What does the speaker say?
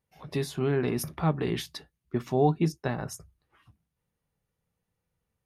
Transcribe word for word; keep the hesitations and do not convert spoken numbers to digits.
This release published before his death.